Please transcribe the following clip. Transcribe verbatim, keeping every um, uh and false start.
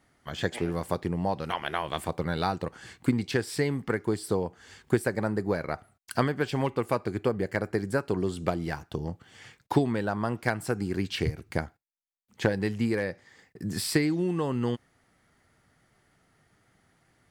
ma Shakespeare va fatto in un modo, no ma no, va fatto nell'altro, quindi c'è sempre questo, questa grande guerra. A me piace molto il fatto che tu abbia caratterizzato lo sbagliato come la mancanza di ricerca, cioè nel dire se uno non